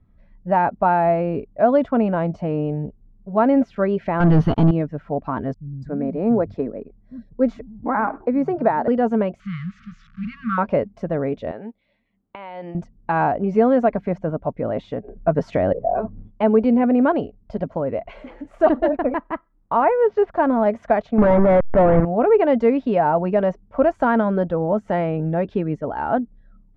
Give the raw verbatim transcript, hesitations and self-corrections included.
that by early twenty nineteen, one in three founders at any of the four partners we're meeting were Kiwi, which, wow, if you think about it, it doesn't make sense because we didn't market to the region. And uh, New Zealand is like a fifth of the population of Australia, and we didn't have any money to deploy there. So I was just kind of like scratching my head going, what are we going to do here? Are we going to put a sign on the door saying no Kiwis allowed?